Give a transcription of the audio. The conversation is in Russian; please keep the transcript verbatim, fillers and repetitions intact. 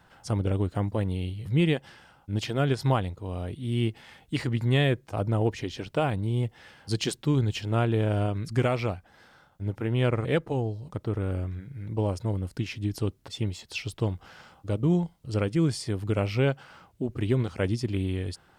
самой дорогой компанией в мире, начинали с маленького. И их объединяет одна общая черта. Они зачастую начинали с гаража. Например, Apple, которая была основана в тысяча девятьсот семьдесят шестом году, зародилась в гараже у приемных родителей